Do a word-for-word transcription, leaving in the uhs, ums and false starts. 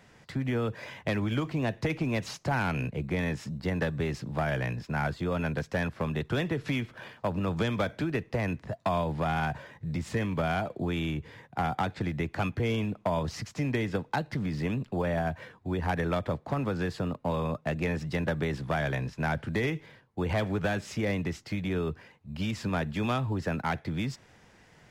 studio, and we're looking at taking a stand against gender-based violence. Now, as you all understand, from the twenty-fifth of November to the tenth of uh, December, we uh, actually the campaign of sixteen days of activism, where we had a lot of conversation uh, against gender-based violence. Now, today, we have with us here in the studio Gisma Juma, who is an activist.